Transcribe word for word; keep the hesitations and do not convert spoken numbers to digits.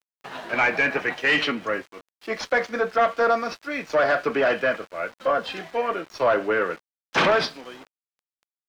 An identification bracelet. She expects me to drop dead on the street, so I have to be identified. But she bought it, so I wear it. Personally,